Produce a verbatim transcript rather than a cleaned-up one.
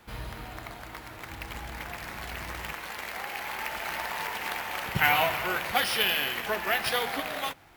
Our percussion from Rancho Cucamonga.